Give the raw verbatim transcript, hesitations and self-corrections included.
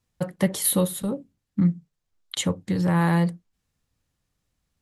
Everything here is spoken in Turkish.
Baktaki sosu. Hı, çok güzel.